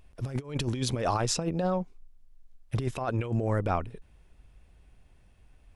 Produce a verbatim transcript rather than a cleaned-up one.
Am I going to lose my eyesight now? And he thought no more about it.